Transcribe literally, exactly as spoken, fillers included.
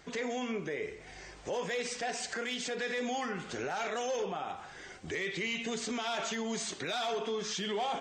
De unde povestea scrisă de demult la Roma de Titus Macius Plautus și